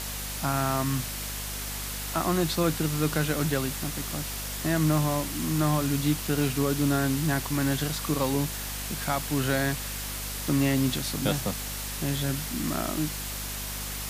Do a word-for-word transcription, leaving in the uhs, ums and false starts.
A, a on je človek, ktorý to dokáže oddeliť napríklad. Je mnoho, mnoho ľudí, ktorí už dôjdu na nejakú manažerskú rolu, chápu, že to nie je nič osobné. Jasne. Je, že